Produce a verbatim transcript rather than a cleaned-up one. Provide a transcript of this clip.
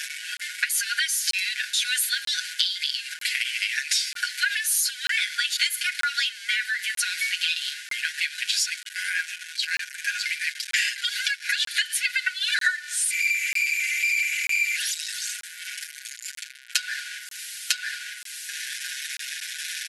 I saw this dude. He was level eighty. Okay, and? What a sweat. Like, this kid probably never gets off the game. You know, people could just, like, have those, right? Like, that doesn't mean they play. Oh my god, that's even worse.